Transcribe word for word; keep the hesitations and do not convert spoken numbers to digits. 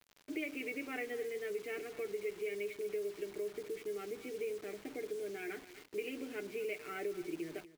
പൂർത്തിയാക്കിയ വിധി പറയുന്നതിൽ നിന്ന് വിചാരണ കോടതി ജഡ്ജി അന്വേഷണ ഉദ്യോഗസ്ഥരും പ്രോസിക്യൂഷനും അതിജീവിതയും തടസ്സപ്പെടുത്തുന്നുവെന്നാണ് ദിലീപ് ഹർജിയിലെ ആരോപിച്ചിരിക്കുന്നത്.